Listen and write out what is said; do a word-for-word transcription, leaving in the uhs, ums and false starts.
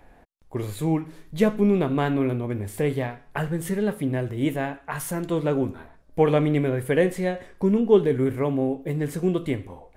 Cruz Azul ya pone una mano en la novena estrella al vencer en la final de ida a Santos Laguna, por la mínima diferencia con un gol de Luis Romo en el segundo tiempo.